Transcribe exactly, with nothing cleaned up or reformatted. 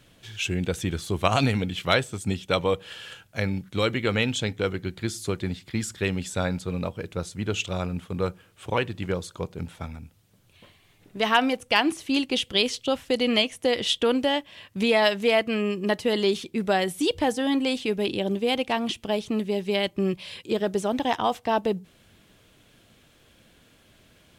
Schön, dass Sie das so wahrnehmen. Ich weiß das nicht, aber ein gläubiger Mensch, ein gläubiger Christ sollte nicht griesgrämig sein, sondern auch etwas widerstrahlen von der Freude, die wir aus Gott empfangen. Wir haben jetzt ganz viel Gesprächsstoff für die nächste Stunde. Wir werden natürlich über Sie persönlich, über Ihren Werdegang sprechen. Wir werden Ihre besondere Aufgabe